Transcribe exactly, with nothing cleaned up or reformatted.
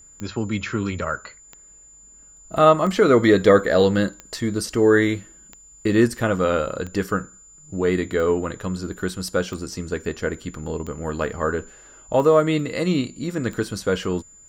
this will be truly dark. Um, I'm sure there'll be a dark element to the story. It is kind of a, a different way to go when it comes to the Christmas specials. It seems like they try to keep them a little bit more lighthearted. Although, I mean, any even the Christmas specials,